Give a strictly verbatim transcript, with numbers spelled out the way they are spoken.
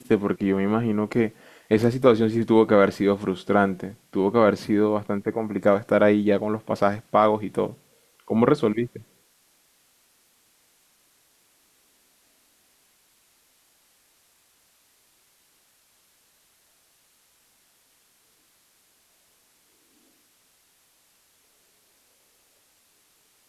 porque yo me imagino que esa situación sí tuvo que haber sido frustrante, tuvo que haber sido bastante complicado estar ahí ya con los pasajes pagos y todo. ¿Cómo resolviste?